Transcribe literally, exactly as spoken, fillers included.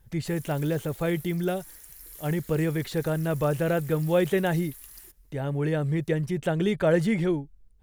अतिशय चांगल्या सफाई टीमला आणि पर्यवेक्षकांना बाजारात गमावायचे नाही, त्यामुळे आम्ही त्यांची चांगली काळजी घेऊ.